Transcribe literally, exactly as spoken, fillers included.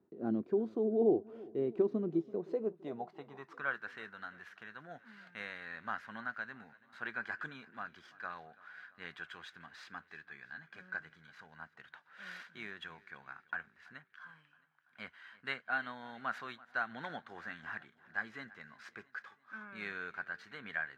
あの競争を、えー、競争の激化を防ぐっていう目的で作られた制度なんですけれども、えーまあ、その中でもそれが逆に、まあ、激化を、えー、助長してしまっているというようなね、結果的にそうなっているという状況があるんですね。はい、えであのーまあ、そういったものも当然やはり大前提のスペックという形で見られ